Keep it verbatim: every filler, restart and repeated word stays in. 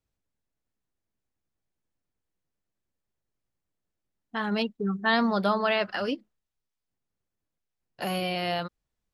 فاهمك، فعلا الموضوع مرعب قوي.